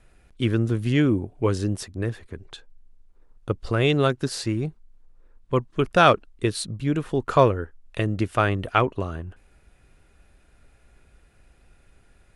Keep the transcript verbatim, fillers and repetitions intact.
Even the view was insignificant. A plain like the sea, but without its beautiful color and defined outline.